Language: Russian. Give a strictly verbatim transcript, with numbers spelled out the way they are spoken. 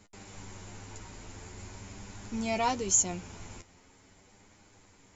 не радуйся